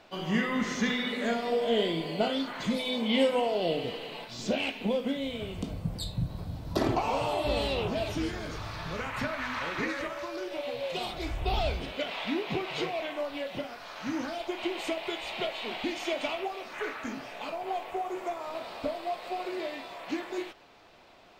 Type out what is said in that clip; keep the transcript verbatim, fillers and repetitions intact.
U C L A, nineteen-year-old Zach LaVine. Oh, yes he is. But I tell you, he's unbelievable. Zach is done. You put Jordan on your back. You had to do something special. He says, I want a fifty. I don't want forty-nine. Don't want forty-eight. Give me